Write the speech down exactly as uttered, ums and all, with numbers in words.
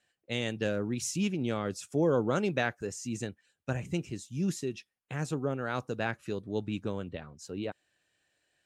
and uh, receiving yards for a running back this season, but I think his usage as a runner out the backfield will be going down. So yeah.